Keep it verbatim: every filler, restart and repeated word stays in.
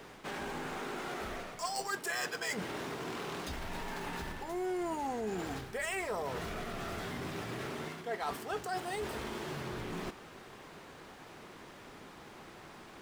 Oh, we're tandeming. Ooh, damn. I got flipped, I think.